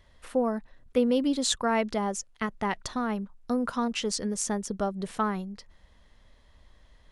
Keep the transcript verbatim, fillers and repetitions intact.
four. They may be described as, at that time, unconscious in the sense above defined.